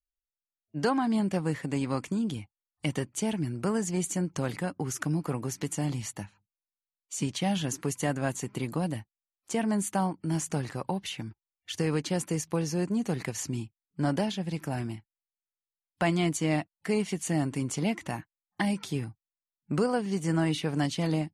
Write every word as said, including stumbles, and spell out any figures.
До момента выхода его книги этот термин был известен только узкому кругу специалистов. Сейчас же, спустя двадцать три года, термин стал настолько общим, что его часто используют не только в СМИ, но даже в рекламе. Понятие «коэффициент интеллекта» ай кью было введено еще в начале